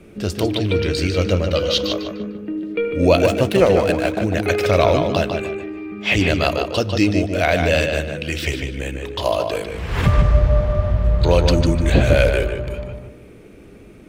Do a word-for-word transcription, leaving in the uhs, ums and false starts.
تستوطن جزيرة مدغشقر، وأستطيع أن أكون أكثر عمقا حينما أقدم إعلانا لفيلم قادم. رجل هارب.